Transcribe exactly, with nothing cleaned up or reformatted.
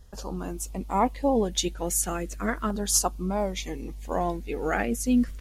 Settlements and archaeological sites are under submersion from the rising